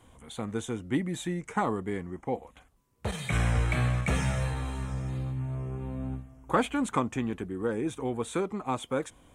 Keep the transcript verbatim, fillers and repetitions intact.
And this is B B C Caribbean Report. Questions continue to be raised over certain aspects